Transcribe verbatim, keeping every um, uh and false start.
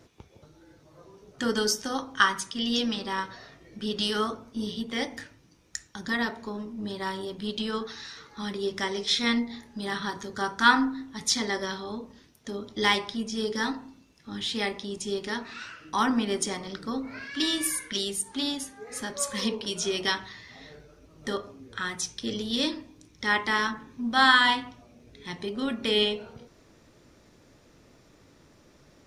तो दोस्तों आज के लिए मेरा वीडियो यही तक। अगर आपको मेरा ये वीडियो और ये कलेक्शन, मेरा हाथों का काम अच्छा लगा हो तो लाइक कीजिएगा और शेयर कीजिएगा और मेरे चैनल को प्लीज़ प्लीज़ प्लीज़ सब्सक्राइब कीजिएगा। तो आज के लिए tata bye, happy good day.